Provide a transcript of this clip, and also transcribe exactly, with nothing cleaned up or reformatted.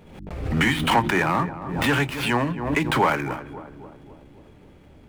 Bus trente et un, direction Étoile.